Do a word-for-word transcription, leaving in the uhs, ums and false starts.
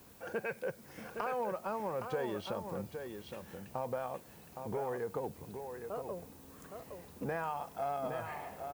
I want I want to tell you something. Tell you something about, about Gloria Copeland. Gloria Copeland. Uh-oh. Uh-oh. Now. Uh, now uh,